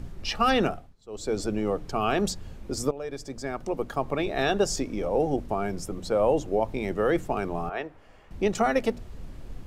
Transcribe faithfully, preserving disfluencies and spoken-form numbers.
China, so says the New York Times. This is the latest example of a company and a C E O who finds themselves walking a very fine line in trying to get